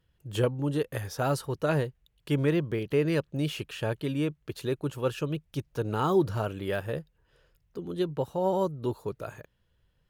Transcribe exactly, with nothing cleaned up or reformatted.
जब मुझे एहसास होता है कि मेरे बेटे ने अपनी शिक्षा के लिए पिछले कुछ वर्षों में कितना उधार लिया है तो मुझे बहुत दुख होता है।